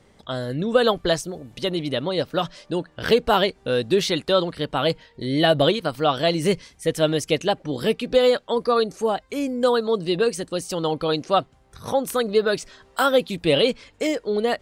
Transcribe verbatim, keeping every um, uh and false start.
un nouvel emplacement, bien évidemment. Il va falloir donc réparer euh, deux shelters, donc réparer l'abri. Il va falloir réaliser cette fameuse quête là pour récupérer encore une fois énormément de V-Bucks. Cette fois-ci on a encore une fois trente-cinq V-Bucks à récupérer et on a